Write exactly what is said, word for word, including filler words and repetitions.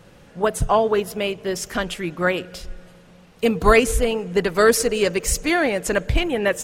what's always made this country great, embracing the diversity of experience and opinion that's